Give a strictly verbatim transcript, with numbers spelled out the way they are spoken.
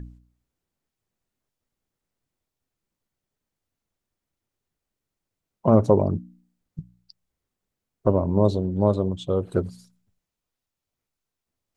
اه طبعا. طبعا معظم معظم الشباب كده.